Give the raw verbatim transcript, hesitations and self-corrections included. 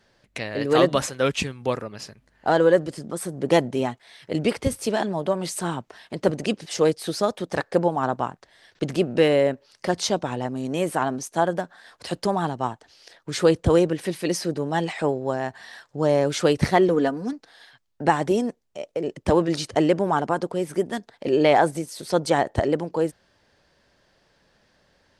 كطالبة الولاد سندوتش من بره مثلا. اه الولاد بتتبسط بجد يعني. البيك تيستي بقى الموضوع مش صعب. انت بتجيب شوية صوصات وتركبهم على بعض. بتجيب آه، كاتشب على مايونيز على مستردة وتحطهم على بعض، وشوية توابل فلفل اسود وملح و... و- وشوية خل وليمون. بعدين التوابل دي تقلبهم على بعض كويس جدا، ال- قصدي الصوصات دي تقلبهم كويس